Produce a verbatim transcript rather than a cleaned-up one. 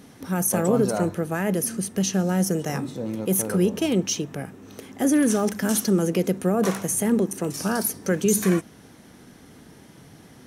Paths are ordered from providers who specialize in them. It's quicker and cheaper. As a result, customers get a product assembled from parts produced in